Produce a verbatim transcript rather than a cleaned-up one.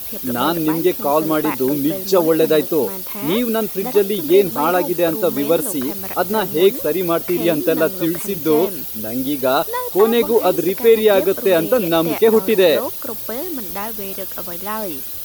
ನಾನ್ ನಿಮ್ಗೆ ಕಾಲ್ ಮಾಡಿದ್ದು ನಿಜ ಒಳ್ಳೇದಾಯ್ತು. ನೀವ್ ನನ್ ಫ್ರಿಡ್ಜ್ ಅಲ್ಲಿ ಏನ್ ಹಾಳಾಗಿದೆ ಅಂತ ವಿವರಿಸಿ ಅದನ್ನ ಹೇಗ್ ಸರಿ ಮಾಡ್ತೀರಿ ಅಂತೆಲ್ಲ ತಿಳಿಸಿದ್ದು ನಂಗೀಗ ಕೊನೆಗೂ ಅದ್ ರಿಪೇರಿ ಆಗುತ್ತೆ ಅಂತ ನಂಬಿಕೆ ಹುಟ್ಟಿದೆ.